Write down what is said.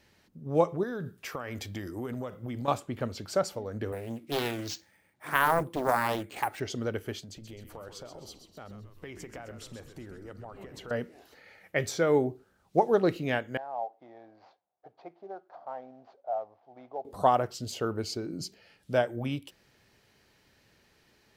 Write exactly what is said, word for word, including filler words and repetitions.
What we're trying to do, and what we must become successful in doing, is how do I capture some of that efficiency gain for ourselves? Um, basic Adam Smith theory of markets, right? And so what we're looking at now is particular kinds of legal products and services that we